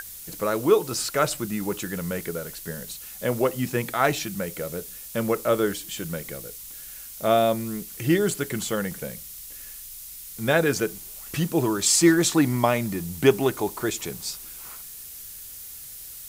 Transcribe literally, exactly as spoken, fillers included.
But I will discuss with you what you're going to make of that experience and what you think I should make of it and what others should make of it. Um, here's the concerning thing, and that is that people who are seriously minded biblical Christians